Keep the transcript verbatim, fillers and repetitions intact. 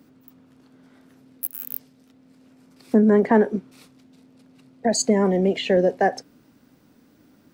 And then kind of press down and make sure that that's